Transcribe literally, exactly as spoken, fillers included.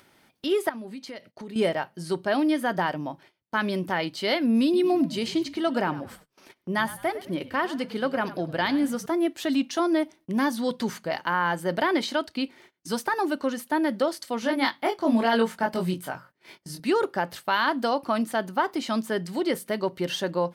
i zamówicie kuriera zupełnie za darmo. Pamiętajcie, minimum dziesięć kilogramów. Następnie każdy kilogram ubrań zostanie przeliczony na złotówkę, a zebrane środki zostaną wykorzystane do stworzenia ekomuralu w Katowicach. Zbiórka trwa do końca dwa tysiące dwudziestego pierwszego